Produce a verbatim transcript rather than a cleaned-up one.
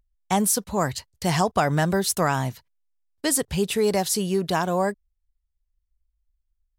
and support to help our members thrive. Visit patriot f c u dot org.